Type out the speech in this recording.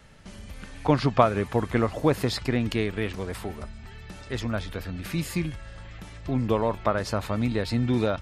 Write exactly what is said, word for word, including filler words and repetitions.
con su padre porque los jueces creen que hay riesgo de fuga. Es una situación difícil, un dolor para esa familia sin duda,